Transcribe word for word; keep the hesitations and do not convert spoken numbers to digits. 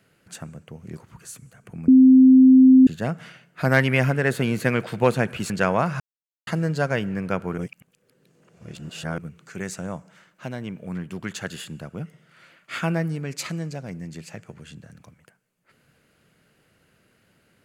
같이 한번 또 읽어보겠습니다. 본문 시작. 하나님이 하늘에서 인생을 굽어 살피신 자와 찾는 자가 있는가 보려. 여러분, 그래서요, 하나님 오늘 누굴 찾으신다고요? 하나님을 찾는 자가 있는지를 살펴보신다는 겁니다.